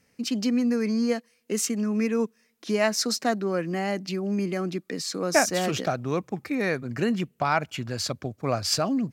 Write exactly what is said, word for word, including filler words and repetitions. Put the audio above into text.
a gente diminuiria esse número que é assustador, né? De um milhão de pessoas É cegas. assustador porque grande parte dessa população não